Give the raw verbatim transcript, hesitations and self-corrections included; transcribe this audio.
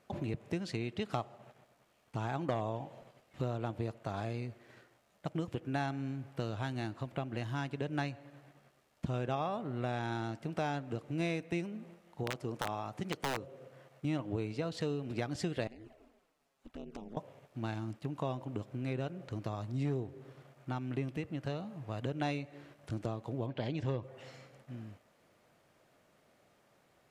tốt nghiệp tiến sĩ triết học tại Ấn Độ và làm việc tại đất nước Việt Nam từ hai nghìn không trăm lẻ hai cho đến nay. Thời đó là chúng ta được nghe tiếng của Thượng tọa Thích Nhật Từ như là vị giáo sư, một giảng sư trẻ trên toàn quốc, mà chúng con cũng được nghe đến Thượng tọa nhiều năm liên tiếp như thế, và đến nay Thượng tọa cũng vẫn trẻ như thường. Ừ.